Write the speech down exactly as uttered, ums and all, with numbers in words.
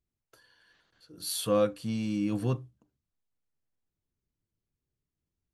Só que eu vou.